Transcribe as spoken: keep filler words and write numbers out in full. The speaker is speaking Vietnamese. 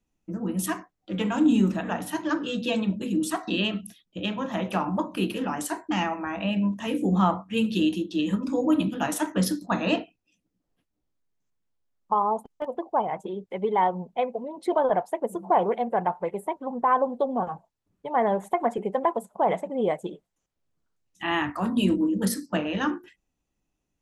những cái quyển sách. Trên đó nhiều thể loại sách lắm, y chang như một cái hiệu sách vậy em. Thì em có thể chọn bất kỳ cái loại sách nào mà em thấy phù hợp. Riêng chị thì chị hứng thú với những cái loại sách về sức khỏe. Ờ, sách về sức khỏe hả chị? Tại vì là em cũng chưa bao giờ đọc sách về sức khỏe luôn, em toàn đọc về cái sách lung ta lung tung mà. Nhưng mà là sách mà chị thấy tâm đắc về sức khỏe là sách gì hả chị? À, có nhiều quyển về sức khỏe lắm.